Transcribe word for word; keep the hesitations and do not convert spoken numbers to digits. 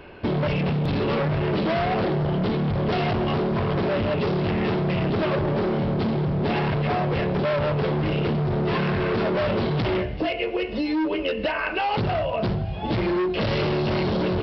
Take it with you when you die, no, Lord. You can't take it with